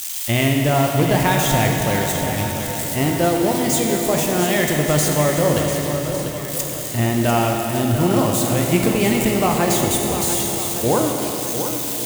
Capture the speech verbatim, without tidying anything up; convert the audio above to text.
and uh, with the hashtag Players Only, and uh, we'll answer your question on air to the best of our ability. And, uh, and who knows? I mean, it could be anything about high school sports, or